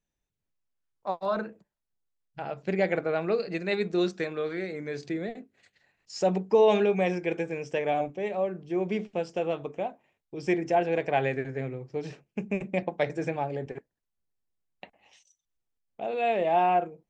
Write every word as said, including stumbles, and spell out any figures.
और हाँ, फिर क्या करता था हम लोग, जितने भी दोस्त थे हम लोग के यूनिवर्सिटी में, सबको हम लोग मैसेज करते थे इंस्टाग्राम पे, और जो भी फंसता था बकरा उसे रिचार्ज वगैरह करा लेते थे हम लोग, सोचो पैसे से मांग लेते थे। अरे यार,